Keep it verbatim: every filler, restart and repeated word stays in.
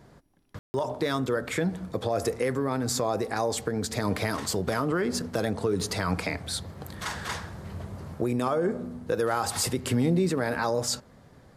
Lockdown direction applies to everyone inside the Alice Springs Town Council boundaries. That includes town camps. We know that there are specific communities around Alice